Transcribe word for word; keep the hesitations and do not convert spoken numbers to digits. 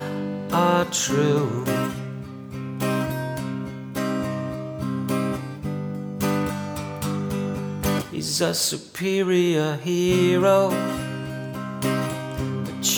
are true. He's a superior hero,